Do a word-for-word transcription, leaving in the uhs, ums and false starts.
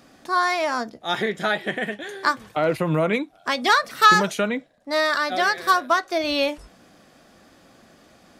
tired. Are you tired? Uh, Tired from running? I don't have... Too much running? No, I don't okay. have battery.